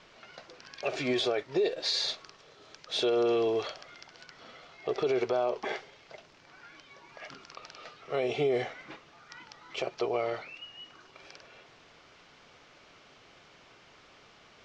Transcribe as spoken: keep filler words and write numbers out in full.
a fuse like this. So I'll put it about right here. Chop the wire.